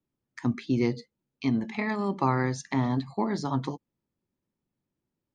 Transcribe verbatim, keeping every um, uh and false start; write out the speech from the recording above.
competed in the parallel bars and horizontal